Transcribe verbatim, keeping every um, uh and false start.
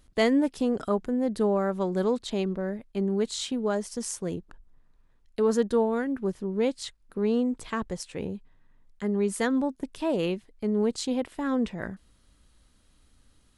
Then the king opened the door of a little chamber in which she was to sleep. It was adorned with rich green tapestry, and resembled the cave in which he had found her.